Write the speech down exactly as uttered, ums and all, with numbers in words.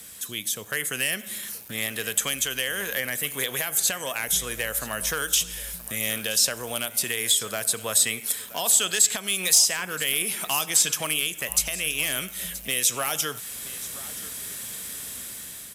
this week. So pray for them. And uh, the twins are there, and I think we we have several actually there from our church, and uh, several went up today, so that's a blessing. Also, this coming Saturday, August the twenty-eighth at ten a.m. is Roger